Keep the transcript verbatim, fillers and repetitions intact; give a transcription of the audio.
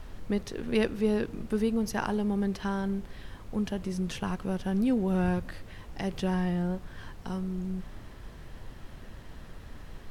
Mit, wir, wir bewegen uns ja alle momentan unter diesen Schlagwörtern New Work, Agile, ähm,